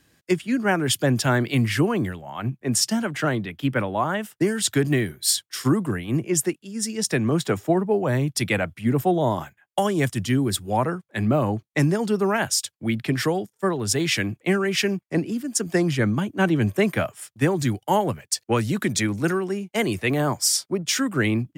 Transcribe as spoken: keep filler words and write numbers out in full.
If you'd rather spend time enjoying your lawn instead of trying to keep it alive, there's good news. TruGreen is the easiest and most affordable way to get a beautiful lawn. All you have to do is water and mow, and they'll do the rest. Weed control, fertilization, aeration, and even some things you might not even think of. They'll do all of it, while you can do literally anything else. With TruGreen,